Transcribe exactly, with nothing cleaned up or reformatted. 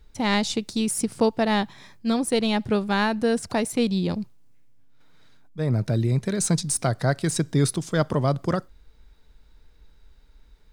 Você acha que, se for para não serem aprovadas, quais seriam? Bem, Nathalie, é interessante destacar que esse texto foi aprovado por a